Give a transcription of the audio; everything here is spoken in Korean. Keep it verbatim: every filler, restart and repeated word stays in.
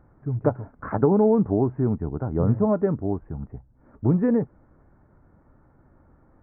그러니까 가둬놓은 보호수용제보다 연성화된 보호수용제. 문제는